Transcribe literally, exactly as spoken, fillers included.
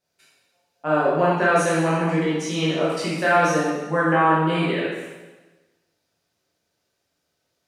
uh, one thousand one hundred eighteen of two thousand were non-native.